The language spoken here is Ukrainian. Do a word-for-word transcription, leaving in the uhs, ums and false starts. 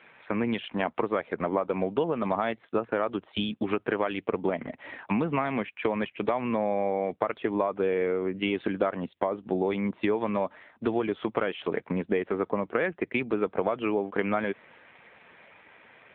Нинішня прозахідна влада Молдови намагається дати раду цій уже тривалій проблемі. Ми знаємо, що нещодавно партії влади «Дія Солідарність ПАС» було ініційовано доволі суперечливий, як мені здається, законопроект, який би запроваджував кримінальну